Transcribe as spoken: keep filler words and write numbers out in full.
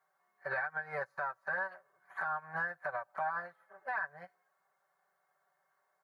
العملية الثالثة سامنة ثلاثة عشر يعني